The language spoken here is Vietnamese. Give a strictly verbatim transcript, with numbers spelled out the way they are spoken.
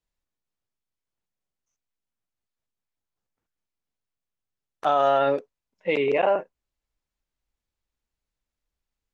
Ờ, thì á,